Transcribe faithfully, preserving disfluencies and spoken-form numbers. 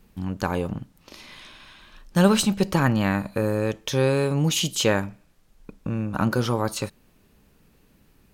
dają. No ale właśnie pytanie, czy musicie angażować się w